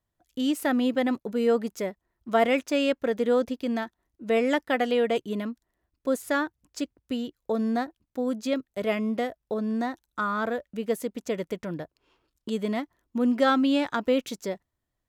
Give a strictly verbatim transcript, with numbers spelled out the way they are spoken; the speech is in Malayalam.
ഈ സമീപനം ഉപയോഗിച്ച് വരൾച്ചയെ പ്രതിരോധിക്കുന്ന വെള്ളക്കടലയുടെ ഇനം പുസ ചിക്ക് പി ഒന്ന് പൂജ്യം രണ്ട് ഒന്ന് ആറ് വികസിപ്പിച്ചെടുത്തിട്ടുണ്ട്, ഇതിന് മുൻഗാമിയെ അപേക്ഷിച്ച്